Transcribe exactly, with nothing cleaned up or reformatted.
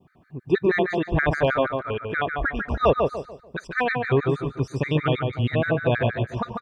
didn't actually pass out, but got pretty close. This kind of goes with the same idea that